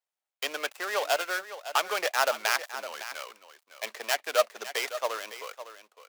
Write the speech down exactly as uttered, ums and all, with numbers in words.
In the material editor, I'm going to add a max noise node and connect it up to the base color input.